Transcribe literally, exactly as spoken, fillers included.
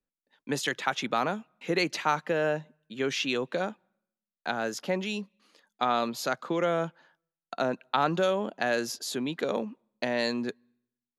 Mister Tachibana, Hidetaka Yoshioka as Kenji, um, Sakura uh, Ando as Sumiko, and